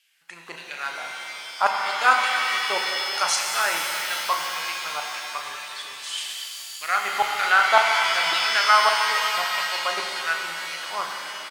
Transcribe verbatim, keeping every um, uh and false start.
ating pinag-aralan. At magagamit ito kasabay ng pagbalik ng ating Panginoon Jesus. Marami pong talata ang naglarawan po ng pagbabalik ng ating Panginoon.